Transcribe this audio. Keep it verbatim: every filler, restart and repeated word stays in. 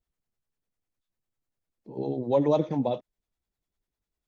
तो world war की हम बात